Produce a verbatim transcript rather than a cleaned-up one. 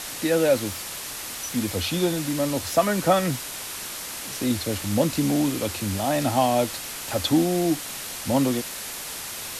Tiere, also viele verschiedene, die man noch sammeln kann. Das sehe ich zum Beispiel Monty Moose oder King Lionheart, Tattoo, Mondo